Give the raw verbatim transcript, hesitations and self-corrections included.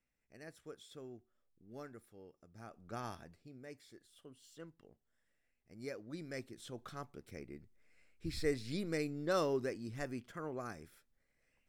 And that's what's so wonderful about God. He makes it so simple, and yet we make it so complicated. He says, ye may know that ye have eternal life,